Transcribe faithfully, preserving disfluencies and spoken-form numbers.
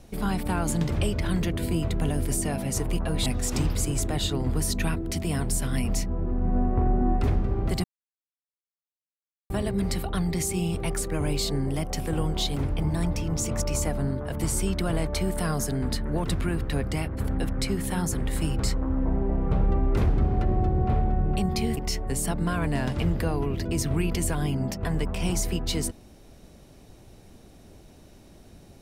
five thousand eight hundred feet below the surface of the ocean, Deep Sea Special was strapped to the outside. The development of undersea exploration led to the launching in nineteen sixty-seven of the Sea Dweller two thousand, waterproof to a depth of two thousand feet. In two feet, the Submariner in gold is redesigned, and the case features